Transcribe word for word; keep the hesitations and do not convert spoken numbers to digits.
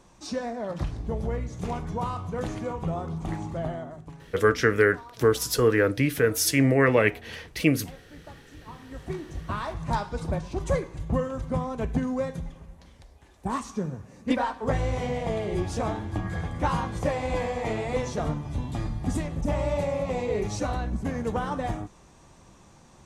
Chair. Don't waste one drop, there's still none to spare. By virtue of their versatility on defense, seem more like teams. I have a special treat. We're gonna do it faster. Evaporation, condensation, precipitation. Spin around and